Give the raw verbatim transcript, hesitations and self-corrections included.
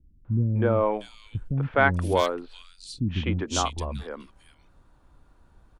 No, the fact was, she did not love him.